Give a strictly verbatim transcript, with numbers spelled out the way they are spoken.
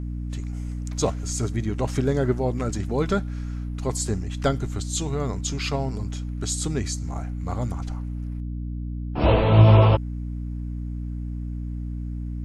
So, jetzt ist das Video doch viel länger geworden, als ich wollte. Trotzdem, ich danke fürs Zuhören und Zuschauen und bis zum nächsten Mal. Maranatha.